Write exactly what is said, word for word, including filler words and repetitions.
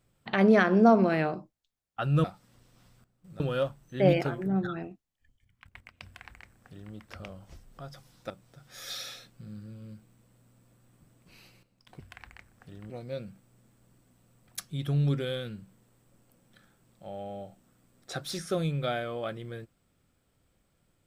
아니, 안 넘어요. 안 넘, 넘어요? 네, 일 미터, 안 넘어요. 일 미터가 적다. 음, 그러면 이 동물은 어, 잡식성인가요? 아니면